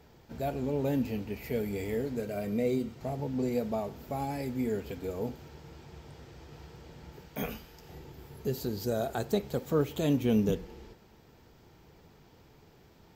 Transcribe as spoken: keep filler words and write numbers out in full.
I've got a little engine to show you here that I made probably about five years ago. This is, uh, I think, the first engine that